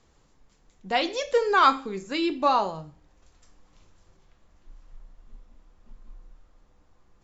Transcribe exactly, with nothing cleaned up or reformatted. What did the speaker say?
да иди ты нахуй заебала